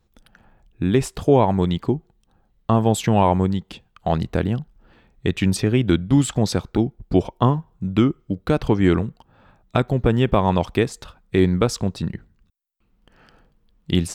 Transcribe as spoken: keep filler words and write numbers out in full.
L'Estro Armonico, invention harmonique en italien, est une série de douze concertos pour un, deux ou quatre violons, accompagnés par un orchestre et une basse continue. Il